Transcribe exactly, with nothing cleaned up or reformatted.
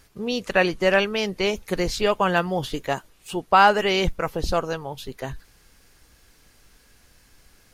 Mitra literalmente creció con la música, su padre es profesor de música.